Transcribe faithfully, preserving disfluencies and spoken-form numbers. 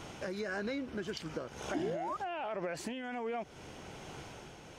هي عامين ما جاش للدار. ربع سنين انا وياه.